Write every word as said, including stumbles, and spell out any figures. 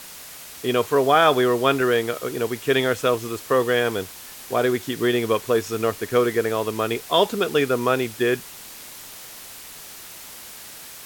You know, for a while we were wondering, you know, we kidding ourselves with this program, and why do we keep reading about places in North Dakota getting all the money? Ultimately, the money did